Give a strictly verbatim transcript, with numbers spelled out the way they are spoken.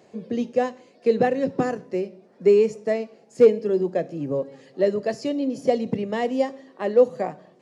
Implica que el barrio es parte de este centro educativo. La educación inicial y primaria aloja